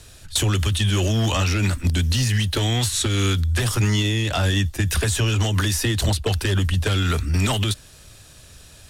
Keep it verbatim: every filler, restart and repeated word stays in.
Sur le petit deux roues, un jeune de dix-huit ans, ce dernier a été très sérieusement blessé et transporté à l'hôpital Nord de